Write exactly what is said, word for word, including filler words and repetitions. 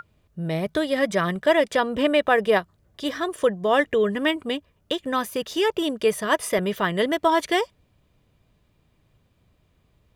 मैं तो यह जानकर अचंभे में पड़ गया कि हम फुटबॉल टूर्नामेंट में एक नौसिखिया टीम के साथ सेमीफ़ाइनल में पहुँच गए।